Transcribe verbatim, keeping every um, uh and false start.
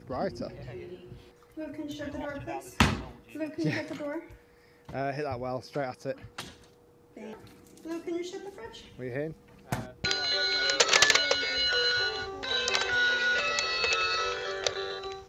Brighter. Flo, can you shut the door, please? Flo, can you yeah. shut the door? Uh, hit that well, straight at it. Thanks. Flo, can you shut the fridge? What are you hearing? Uh,